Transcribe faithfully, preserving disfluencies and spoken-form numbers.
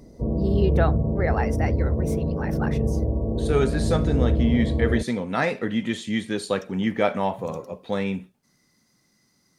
you don't realize that you're receiving light flashes. So is this something like you use every single night, or do you just use this like when you've gotten off a, a plane?